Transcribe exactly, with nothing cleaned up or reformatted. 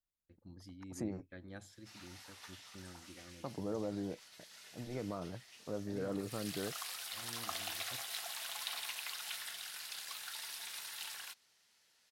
E come si Sì, ricagnassero si dentro a piscina non ti cagano ma come lo per vivere? Eh, mica è male, ora Eh vivere a no, Los Angeles. eh no, no, infatti